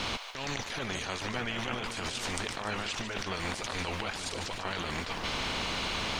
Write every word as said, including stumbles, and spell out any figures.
John Kenny has many relatives from the Irish Midlands and the west of Ireland.